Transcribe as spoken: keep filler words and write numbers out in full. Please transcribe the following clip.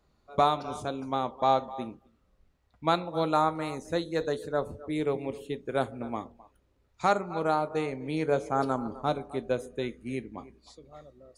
बा मुसलमा पाक दी मन गुलामे सैयद अशरफ पीर मुर्शिद रहनुमा हर मुरादे मीर असानम हर के दस्ते गिरमा।